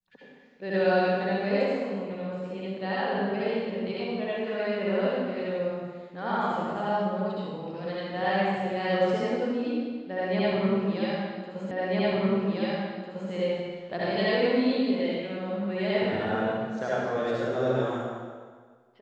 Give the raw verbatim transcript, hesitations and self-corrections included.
Pero al final fue eso, como que no conseguí entrar. Después intenté comprar el de vendedor, pero no, se pasaban mucho, como que una entrada que salía de doscientos mil, la vendían por un millón. Entonces, la vendían por un millón. Entonces, también había un límite, no, no podía. Claro, se aprovechan los demás.